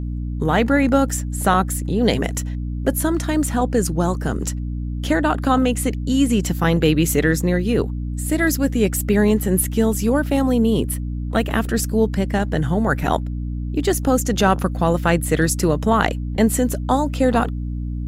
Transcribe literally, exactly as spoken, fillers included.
Library books, socks, you name it. But sometimes help is welcomed. Care dot com makes it easy to find babysitters near you. Sitters with the experience and skills your family needs, like after-school pickup and homework help. You just post a job for qualified sitters to apply, and since all Care dot com